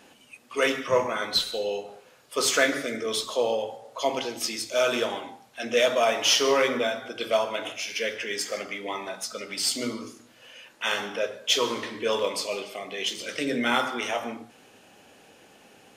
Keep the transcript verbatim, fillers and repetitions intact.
great programs for, for strengthening those core competencies early on, and thereby ensuring that the developmental trajectory is going to be one that's going to be smooth and that children can build on solid foundations. I think in math we haven't